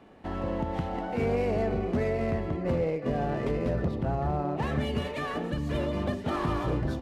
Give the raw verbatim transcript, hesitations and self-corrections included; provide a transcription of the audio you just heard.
Every nigga is a star.